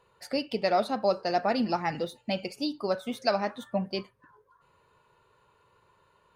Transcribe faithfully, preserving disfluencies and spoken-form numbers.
kõikidele osapooltele parim lahendus, näiteks liikuvad süstlavahetuspunktid.